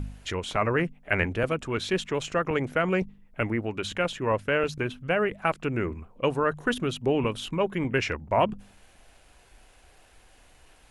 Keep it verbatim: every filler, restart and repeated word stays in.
your salary and endeavor to assist your struggling family, and we will discuss your affairs this very afternoon over a Christmas bowl of smoking bishop, Bob.